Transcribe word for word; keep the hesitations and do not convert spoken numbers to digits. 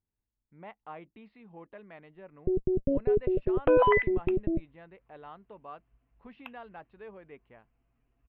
ਮੈਂ I T C hotel manager ਨੂੰ ਉਨ੍ਹਾਂ ਦੇ ਸ਼ਾਨਦਾਰ ਤਿਮਾਹੀ ਨਤੀਜਿਆਂ ਦੇ ਐਲਾਨ ਤੋਂ ਬਾਅਦ ਖੁਸ਼ੀ ਨਾਲ ਨੱਚਦੇ ਹੋਏ ਦੇਖਿਆ।